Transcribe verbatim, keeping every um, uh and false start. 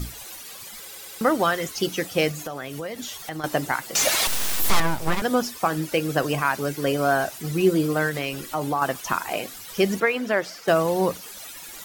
Number one is teach your kids the language and let them practice it. And one of the most fun things that we had was Layla really learning a lot of Thai. Kids' brains are so